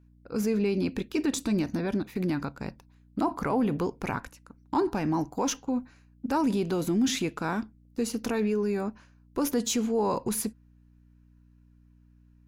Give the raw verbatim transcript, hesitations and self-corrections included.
в заявлении и прикидывает, что нет, наверное, фигня какая-то. Но Кроули был практиком. Он поймал кошку, дал ей дозу мышьяка, то есть отравил ее, после чего усыпил